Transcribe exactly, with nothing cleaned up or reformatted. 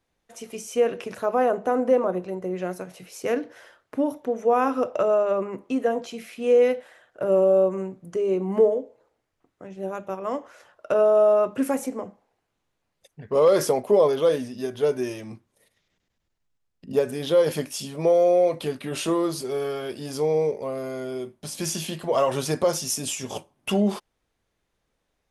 artificielle, qu'il travaille en tandem avec l'intelligence artificielle pour pouvoir euh, identifier euh, des mots, en général parlant, euh, plus facilement. Ouais, ouais, c'est en cours, hein, déjà, il il y a déjà des... Il y a déjà effectivement quelque chose, euh, ils ont euh, spécifiquement, alors je sais pas si c'est sur tout